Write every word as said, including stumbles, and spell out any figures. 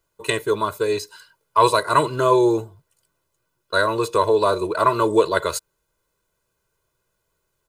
can't feel my face. I was like, I don't know. Like, I don't listen to a whole lot of the, I don't know what like a